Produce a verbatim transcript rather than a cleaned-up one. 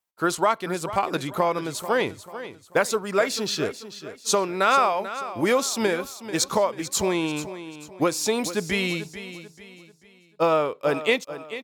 Chris Rock in his apology called him his friend. That's a relationship. So now Will Smith is caught between what seems to be uh, an inch.